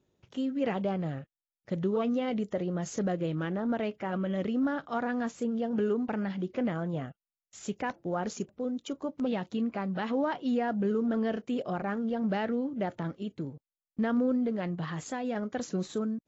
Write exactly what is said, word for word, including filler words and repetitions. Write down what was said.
Ki Wiradana. Keduanya diterima sebagaimana mereka menerima orang asing yang belum pernah dikenalnya. Sikap Warsi pun cukup meyakinkan bahwa ia belum mengerti orang yang baru datang itu. Namun dengan bahasa yang tersusun,